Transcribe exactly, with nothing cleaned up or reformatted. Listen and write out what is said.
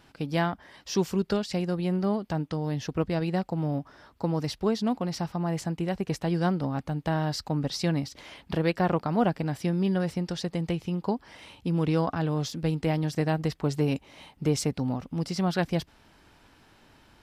que ya su fruto se ha ido viendo tanto en su propia vida como, como después, ¿no? Con esa fama de santidad y que está ayudando a tantas conversiones. Rebeca Rocamora, que nació en mil novecientos setenta y cinco y murió a los veinte años de edad después de, de ese tumor. Muchísimas gracias.